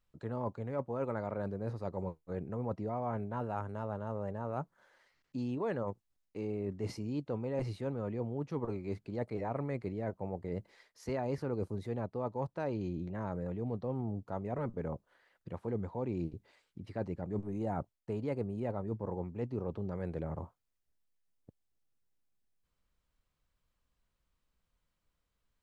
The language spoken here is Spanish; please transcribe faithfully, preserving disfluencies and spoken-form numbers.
que no, que no iba a poder con la carrera, ¿entendés? O sea, como que no me motivaba nada, nada, nada de nada. Y bueno, eh, decidí, tomé la decisión, me dolió mucho porque que- quería quedarme, quería como que sea eso lo que funcione a toda costa y, y nada, me dolió un montón cambiarme, pero, pero fue lo mejor y, y fíjate, cambió mi vida. Te diría que mi vida cambió por completo y rotundamente, la verdad.